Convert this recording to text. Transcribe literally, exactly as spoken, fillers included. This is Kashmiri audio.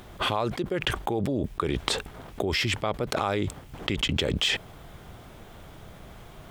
हालतہِ पٮ۪ٹھ قوبوٗ کٔرِتھ کوٗشِش باپتھ آیہِ ٹِچ جج